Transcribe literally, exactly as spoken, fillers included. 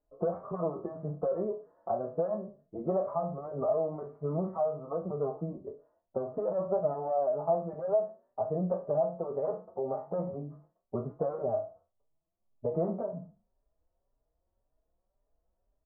تحفر وتمشي الطريق علشان يجيلك حظ منه، او مش مش حظ بس توفيق توفيق ربنا. هو الحظ جالك عشان انت اجتهدت وتعبت ومحتاج دي وتستاهلها، لكن انت